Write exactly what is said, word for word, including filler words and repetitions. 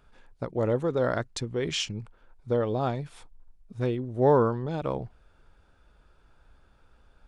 that whatever their activation, their life, they were metal.